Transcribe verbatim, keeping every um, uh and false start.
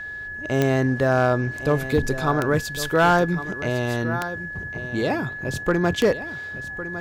And um, don't and, forget to comment, rate, subscribe, comment, rate, and subscribe, and yeah, that's pretty much it. Yeah, that's pretty much